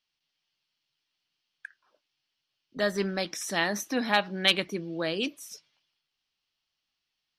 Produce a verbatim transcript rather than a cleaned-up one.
Does it make sense to have negative weights?